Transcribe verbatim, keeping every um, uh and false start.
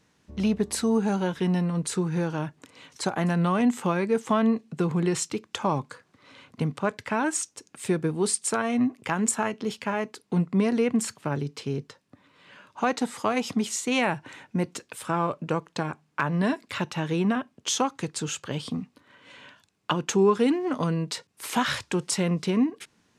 Liebe Zuhörerinnen und Zuhörer, zu einer neuen Folge von The Holistic Talk, dem Podcast für Bewusstsein, Ganzheitlichkeit und mehr Lebensqualität. Heute freue ich mich sehr, mit Frau Doktor Anne-Katharina Czocke zu sprechen. Autorin und Fachdozentin